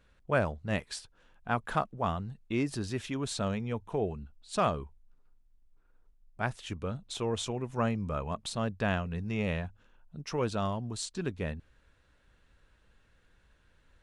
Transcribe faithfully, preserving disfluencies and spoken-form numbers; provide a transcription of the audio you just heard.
Well, next, our cut one is as if you were sowing your corn. So, Bathsheba saw a sort of rainbow upside down in the air, and Troy's arm was still again.